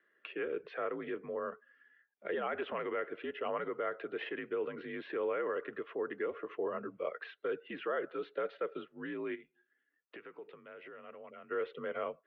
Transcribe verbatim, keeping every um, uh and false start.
kids? How do we give more? You know, I just want to go back to the future. I want to go back to the shitty buildings at U C L A where I could afford to go for four hundred bucks. But he's right. Those, that stuff is really difficult to measure, and I don't want to underestimate how